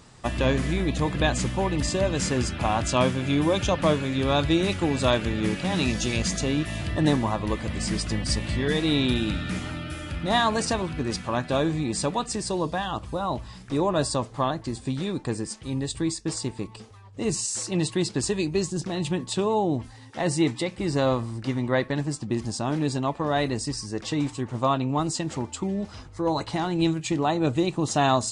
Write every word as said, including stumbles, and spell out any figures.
Overview, we talk about supporting services, parts overview, workshop overview, our vehicles overview, accounting and G S T, and then we'll have a look at the system security. Now let's have a look at this product overview. So what's this all about? Well, the AutoSoft product is for you because it's industry specific. This industry-specific business management tool has the objectives of giving great benefits to business owners and operators. This is achieved through providing one central tool for all accounting, inventory, labour, vehicle sales,